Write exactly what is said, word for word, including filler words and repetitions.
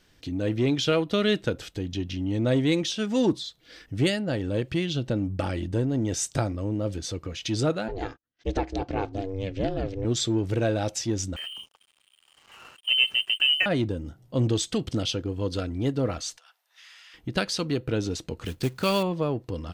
Taki największy autorytet w tej dziedzinie, największy wódz, wie najlepiej, że ten Biden nie stanął na wysokości zadania. I tak naprawdę niewiele wniósł w relacje z nami. Biden, on do stóp naszego wodza nie dorasta. I tak sobie prezes pokrytykował, ponad